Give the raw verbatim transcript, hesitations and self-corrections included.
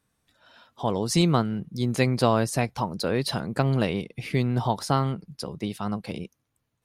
何老師問現正在石塘咀長庚里勸學生早啲返屋企